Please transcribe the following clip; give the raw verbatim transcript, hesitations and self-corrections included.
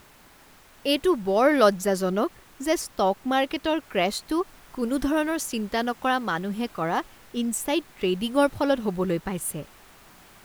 এইটো বৰ লজ্জাজনক যে ষ্টক মাৰ্কেটৰ ক্ৰেশ্বটো কোনোধৰণৰ চিন্তা নকৰা মানুহে কৰা ইনচাইড ট্ৰেডিঙৰ ফলত হ'বলৈ পাইছে।